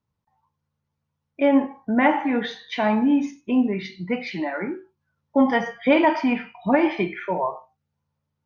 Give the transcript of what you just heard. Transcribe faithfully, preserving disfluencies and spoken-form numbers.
In Matthew's Chinese English Dictionary kommt es relativ häufig vor.